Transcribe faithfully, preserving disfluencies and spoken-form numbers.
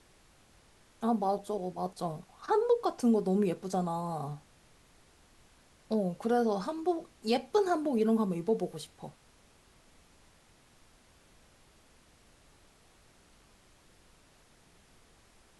아, 맞아, 맞아. 한복 같은 거 너무 예쁘잖아. 어, 그래서 한복, 예쁜 한복 이런 거 한번 입어보고 싶어.